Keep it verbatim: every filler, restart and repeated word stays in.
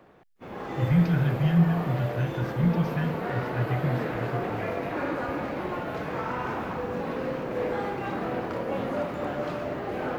Die Winkel halbieren unterteilt das Winkelfeld in zwei deckungsgleiche Teile.